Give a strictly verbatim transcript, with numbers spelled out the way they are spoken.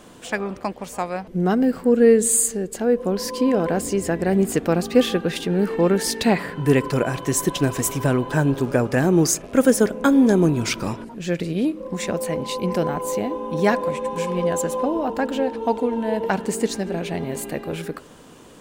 przegląd konkursowy. Mamy chóry z całej Polski oraz i z zagranicy. Po raz pierwszy gościmy chór z Czech. Dyrektor artystyczna festiwalu Cantu Gaudeamus, profesor Anna Moniuszko. Jury musi ocenić intonację, jakość brzmienia zespołu, a także ogólne artystyczne wrażenie z tegoż wykonania.